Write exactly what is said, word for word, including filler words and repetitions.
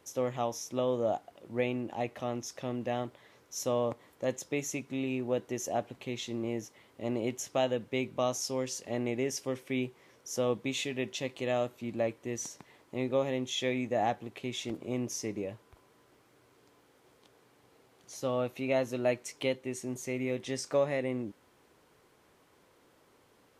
store how slow the rain icons come down. So that's basically what this application is, and it's by the Big Boss Source, and it is for free, so be sure to check it out if you like this. Let me go ahead and show you the application in Cydia. So if you guys would like to get this in Cydia, just go ahead and